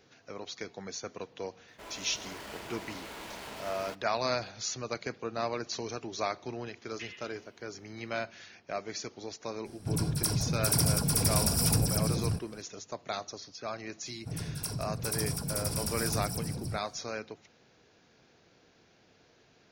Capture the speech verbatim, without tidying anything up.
Evropské komise pro to příští období. Dále jsme také projednávali celou řadu zákonů, některé z nich tady také zmíníme. Já bych se pozastavil u bodu, který se týkal mého rezortu Ministerstva práce a sociálních věcí, tedy novely zákoníku práce. Je to